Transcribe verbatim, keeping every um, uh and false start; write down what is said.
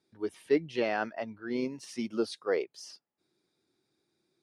with fig jam and green seedless grapes.